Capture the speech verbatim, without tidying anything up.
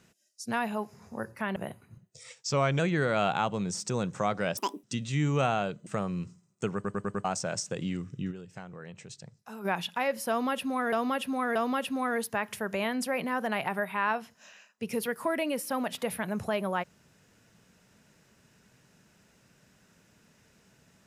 So now I hope we're kind of it. So I know your uh, album is still in progress. Did you, uh, from the r- r- r- process that you you really found were interesting? Oh gosh, I have so much more, so much more, so much more respect for bands right now than I ever have, because recording is so much different than playing a live.